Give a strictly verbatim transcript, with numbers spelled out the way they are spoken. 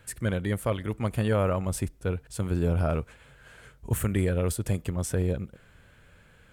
Men det är en fallgrop man kan göra om man sitter som vi gör här och, och funderar och så tänker man sig en